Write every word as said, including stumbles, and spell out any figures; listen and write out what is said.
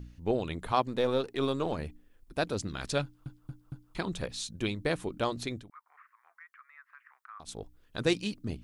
born in Carbondale, Illinois, but that doesn't matter. Countess doing barefoot dancing to work off the mortgage on the ancestral castle, and they eat me.